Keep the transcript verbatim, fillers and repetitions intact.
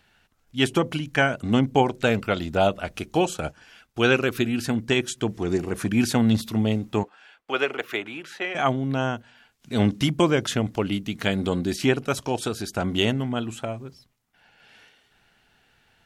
Y esto aplica, no importa en realidad a qué cosa. Puede referirse a un texto, puede referirse a un instrumento, puede referirse a, una, a un tipo de acción política en donde ciertas cosas están bien o mal usadas.